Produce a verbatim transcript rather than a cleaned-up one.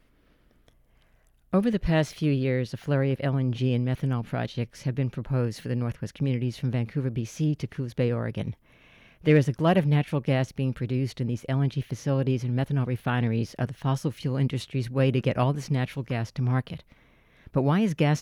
Over the past few years, a flurry of L N G and methanol projects have been proposed for the Northwest communities from Vancouver, B C to Coos Bay, Oregon. There is a glut of natural gas being produced, and these L N G facilities and methanol refineries are the fossil fuel industry's way to get all this natural gas to market. But why is gas